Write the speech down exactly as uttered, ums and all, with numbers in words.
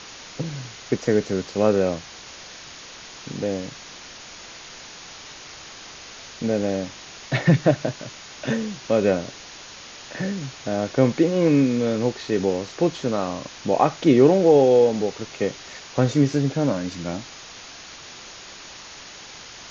그쵸, 그쵸, 그쵸. 맞아요. 네. 네네. 맞아요. 아 그럼 삐님은 혹시 뭐 스포츠나 뭐 악기 요런 거 뭐 그렇게 관심 있으신 편은 아니신가요?